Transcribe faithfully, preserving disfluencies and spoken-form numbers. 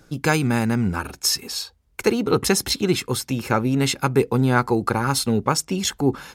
týka jménem Narcis, který byl přespříliš ostýchavý, než aby o nějakou krásnou pastýřku